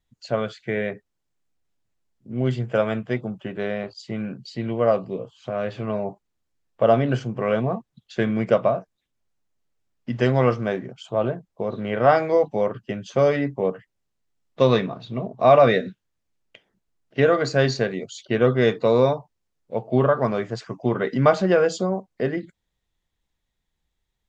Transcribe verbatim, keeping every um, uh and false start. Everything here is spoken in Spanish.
sabes que muy sinceramente cumpliré sin, sin lugar a dudas. O sea, eso no, para mí no es un problema, soy muy capaz y tengo los medios, ¿vale? Por mi rango, por quién soy, por todo y más, ¿no? Ahora bien, quiero que seáis serios, quiero que todo ocurra cuando dices que ocurre. Y más allá de eso, Eric,